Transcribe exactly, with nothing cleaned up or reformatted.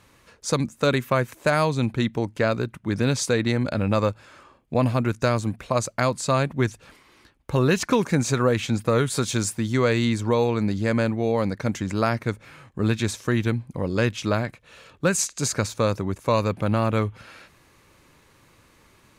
Some thirty-five thousand people gathered within a stadium and another one hundred thousand plus outside, with political considerations, though, such as the U A E's role in the Yemen war and the country's lack of religious freedom, or alleged lack. Let's discuss further with Father Bernardo